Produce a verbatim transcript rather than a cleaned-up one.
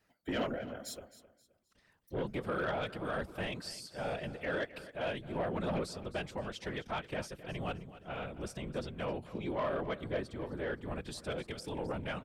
beyond right now. So we'll give her uh, give her our thanks. Uh, and Eric, uh, you are one of the hosts of the Benchwarmers Trivia Podcast. If anyone uh, listening doesn't know who you are or what you guys do over there, do you want to just uh, give us a little rundown?